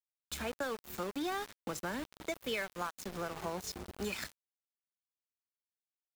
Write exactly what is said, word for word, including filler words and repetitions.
Trypophobia? What's that? The fear of lots of little holes. Yeah.